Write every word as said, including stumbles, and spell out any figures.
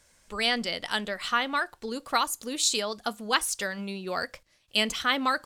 branded under Highmark Blue Cross Blue Shield of Western New York and Highmark